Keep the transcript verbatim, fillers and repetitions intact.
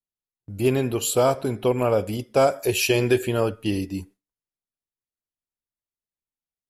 Viene indossato intorno alla vita e scende fino ai piedi.